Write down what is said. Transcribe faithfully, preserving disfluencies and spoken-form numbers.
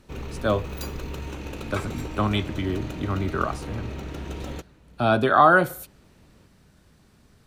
Still, doesn't don't need to be. You don't need to roster him. Uh, there are a. F